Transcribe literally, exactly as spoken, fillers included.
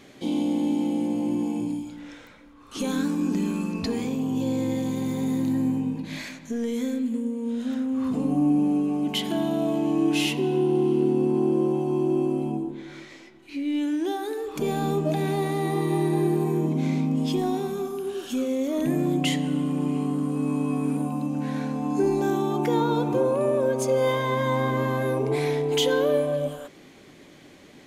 杨柳对烟，猎木成树，娱乐雕鞍有演出，楼高不见。